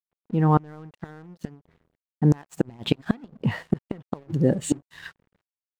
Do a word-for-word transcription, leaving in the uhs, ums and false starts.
you know, on their own terms, and and that's the magic honey in all of this.